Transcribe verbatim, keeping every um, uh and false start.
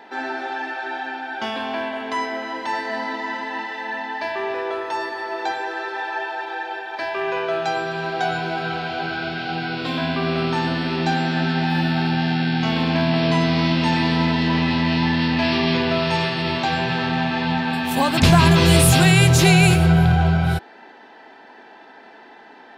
For the battle is raging.